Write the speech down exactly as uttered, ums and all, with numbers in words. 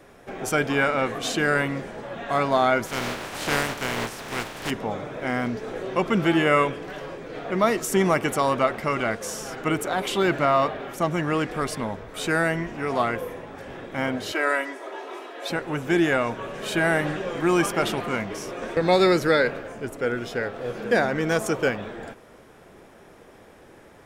This idea of sharing our lives and sharing things with people. And open video, it might seem like it's all about codecs, but it's actually about something really personal. Sharing your life and sharing, share, with video, sharing really special things. Her mother was right. It's better to share. Yeah, I mean, that's the thing.